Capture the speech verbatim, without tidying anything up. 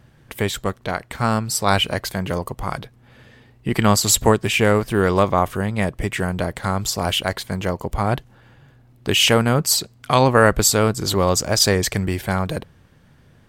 facebook.com slash exvangelicalpod. You can also support the show through a love offering at patreon.com slash exvangelicalpod. The show notes, all of our episodes, as well as essays can be found at